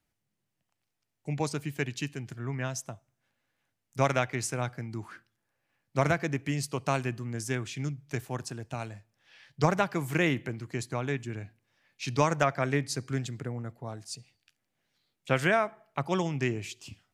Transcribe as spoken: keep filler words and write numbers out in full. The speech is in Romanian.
Cum poți să fii fericit între lumea asta? Doar dacă ești sărac în Duh. Doar dacă depinzi total de Dumnezeu și nu de forțele tale. Doar dacă vrei, pentru că este o alegere. Și doar dacă alegi să plângi împreună cu alții. Și aș vrea, acolo unde ești,